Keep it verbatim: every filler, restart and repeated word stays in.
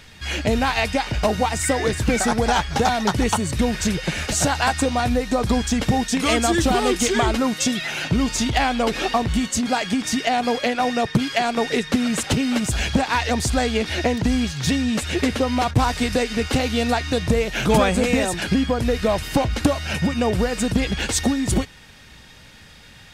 And I got a watch so expensive without diamonds. This is Gucci. Shout out to my nigga Gucci Poochie. And I'm trying to get my Lucci. Luciano. I'm Geechee like Geechiano. And on the piano it's these keys that I am slaying. And these G's. If in my pocket they decaying like the dead presidents. Leave a nigga fucked up with no resident. Squeeze with